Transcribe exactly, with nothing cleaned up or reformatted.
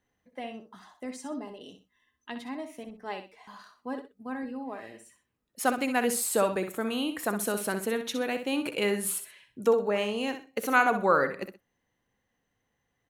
Thing oh, there's so many. I'm trying to think, like, what what are yours? Something that is so big for me, because I'm so sensitive to it, I think, is the way, it's not a word. It,